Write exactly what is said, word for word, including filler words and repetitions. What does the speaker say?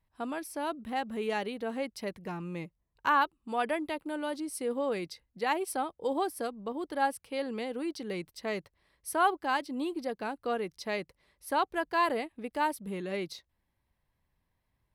हमर सब भाय भैयारी रहैत छथि गाममे, आब मॉडर्न टेक्नोलॉजी सेहो अछि जाहिसँ ओहोसब बहुत रास खेलमे रुचि लैत छथि, सब काज नीक जकाँ करैत छथि, सब प्रकारेँ विकास भेल अछि।